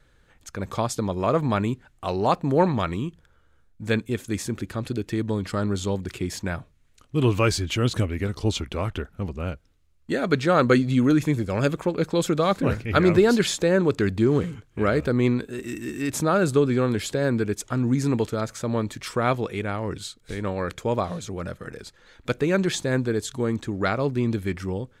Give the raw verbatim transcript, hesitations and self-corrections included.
It's going to cost them a lot of money, a lot more money than if they simply come to the table and try and resolve the case now. Little advice to the insurance company, get a closer doctor. How about that? Yeah, but John, but do you really think they don't have a, cl- a closer doctor? Like, I mean, they understand what they're doing, right? Yeah. I mean, it's not as though they don't understand that it's unreasonable to ask someone to travel eight hours, you know, or twelve hours or whatever it is. But they understand that it's going to rattle the individual.